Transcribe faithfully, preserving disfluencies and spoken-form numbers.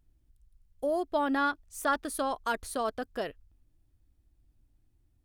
ओह् पौना सत्त सौ अट्ठ सौ तक्कर